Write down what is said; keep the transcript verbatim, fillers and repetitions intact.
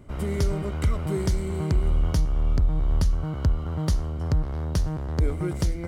Everything